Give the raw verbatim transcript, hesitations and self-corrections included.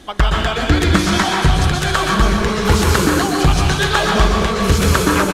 I got